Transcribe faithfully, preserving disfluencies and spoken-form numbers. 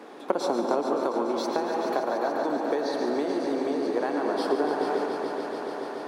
Presentar el protagonista carregat d'un pes més i més gran a mesura